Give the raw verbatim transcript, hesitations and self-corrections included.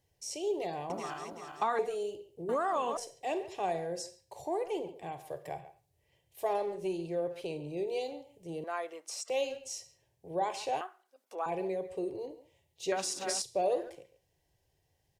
See now, are the world's empires courting Africa? From the European Union, the United States, Russia, Vladimir Putin just spoke